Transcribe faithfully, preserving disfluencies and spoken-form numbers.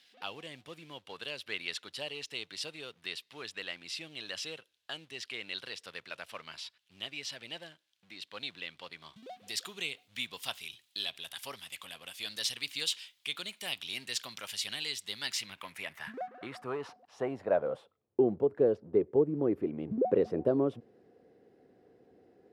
Ahora en Podimo podrás ver y escuchar este episodio después de la emisión en la SER antes que en el resto de plataformas. Nadie sabe nada, disponible en Podimo. Descubre Vivo Fácil, la plataforma de colaboración de servicios que conecta a clientes con profesionales de máxima confianza. Esto es seis grados, un podcast de Podimo y Filmin. Presentamos...